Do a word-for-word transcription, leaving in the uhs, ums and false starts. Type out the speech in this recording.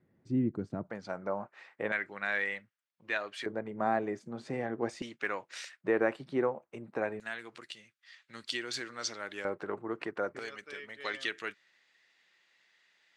específico, estaba pensando en alguna de, de adopción de animales, no sé, algo así, pero de verdad que quiero entrar en algo porque no quiero ser un asalariado, te lo juro que trato de Fíjate meterme en que cualquier proyecto.